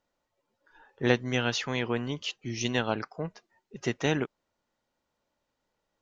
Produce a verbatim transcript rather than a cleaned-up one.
L'admiration ironique du général Comte était telle